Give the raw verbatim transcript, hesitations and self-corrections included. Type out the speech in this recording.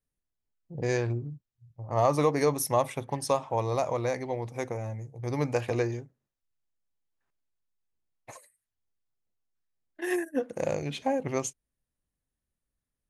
ايه ال... انا عاوز اجاوب اجابه بس ما اعرفش هتكون صح ولا لا، ولا هي اجابه مضحكه يعني. الهدوم الداخليه. آه، مش عارف يا اسطى.